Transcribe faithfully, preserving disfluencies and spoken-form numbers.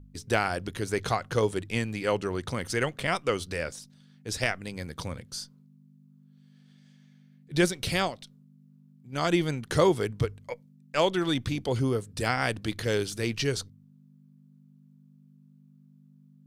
died because they caught COVID in the elderly clinics. They don't count those deaths as happening in the clinics. It doesn't count, not even COVID, but elderly people who have died because they just